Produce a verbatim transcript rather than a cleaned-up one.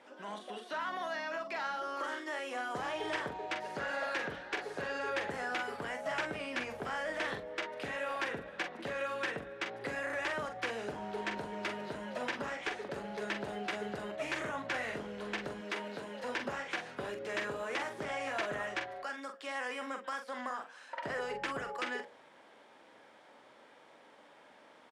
Nos usamos de bloqueador. Cuando ella baila, celebrate, celebrate. Debajo esta mini falda. Quiero ver, quiero ver que rebote. Dum, dum, dum, dum, dum, dum, bye. Dum, dum, dum, dum, dum, y rompe. Dum, dum, dum, dum, dum, dum, bye. Hoy te voy a hacer llorar. Cuando quiero yo me paso más. Te doy duro con el